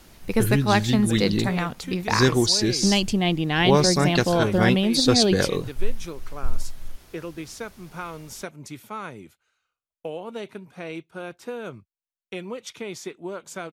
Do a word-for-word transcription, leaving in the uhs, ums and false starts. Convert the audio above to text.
Because the collections did turn out to be vast. In nineteen ninety-nine, for example, the remains of nearly individual class, it'll be seven pounds seventy-five, or they can pay per term, in which case it works out